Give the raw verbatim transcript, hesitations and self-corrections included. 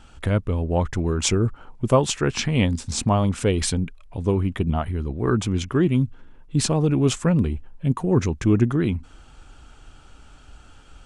Cat Bell walked towards her with outstretched hands and smiling face, and although he could not hear the words of his greeting, he saw that it was friendly and cordial to a degree.